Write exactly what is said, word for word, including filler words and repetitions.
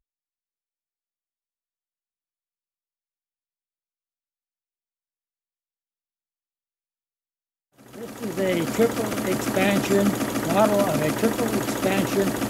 This is a triple expansion model of a triple expansion